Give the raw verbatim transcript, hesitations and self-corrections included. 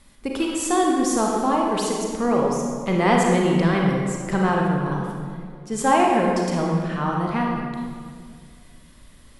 The king's son, who saw five or six pearls and as many diamonds come out of her mouth, desired her to tell him how that happened.